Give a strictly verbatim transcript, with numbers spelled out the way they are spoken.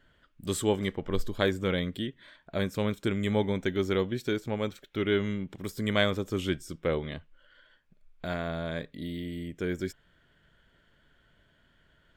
dosłownie po prostu hajs do ręki, a więc moment, w którym nie mogą tego zrobić, to jest moment, w którym po prostu nie mają za co żyć zupełnie. Eee, I to jest dość...